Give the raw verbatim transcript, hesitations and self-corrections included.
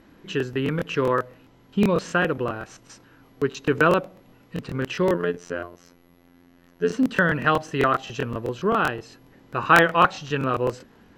which is the immature hemocytoblasts, which develop into mature red cells. This in turn helps the oxygen levels rise. The higher oxygen levels